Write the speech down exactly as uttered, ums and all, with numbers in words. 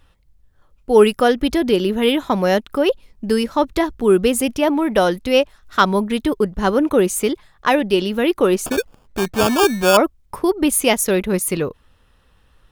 পৰিকল্পিত ডেলিভাৰীৰ সময়তকৈ দুই সপ্তাহ পূৰ্বে যেতিয়া মোৰ দলটোৱে সামগ্ৰীটো উদ্ভাৱন কৰিছিল আৰু ডেলিভাৰী কৰিছিল তেতিয়া মই বৰ খুব বেছি আচৰিত হৈছিলোঁ।